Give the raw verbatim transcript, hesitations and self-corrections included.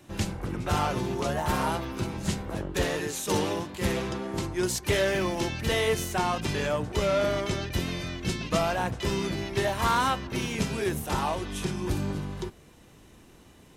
No matter what happens, I bet it's okay. You're a scary old place out there, world. But I couldn't be happy without you.